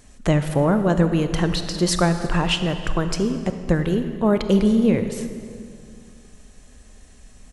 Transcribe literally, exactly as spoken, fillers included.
Therefore, whether we attempt to describe the passion at twenty, at thirty, or at eighty years,